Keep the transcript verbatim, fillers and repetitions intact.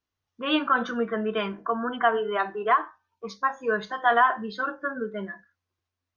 Gehien kontsumitzen diren komunikabideak dira espazio estatala bisortzen dutenak.